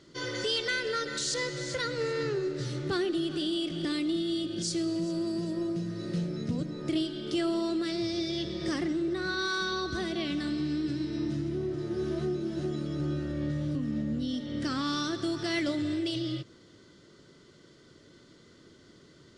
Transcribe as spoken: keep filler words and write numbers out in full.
നക്ഷത്രം പണിതീർത്തണിച്ചു പുത്രിക്കോമൽ കർണാഭരണം കുഞ്ഞിക്കാതുകളൊന്നിൽ